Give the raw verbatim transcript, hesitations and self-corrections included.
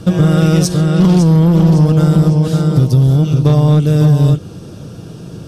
مسنونم به دنبال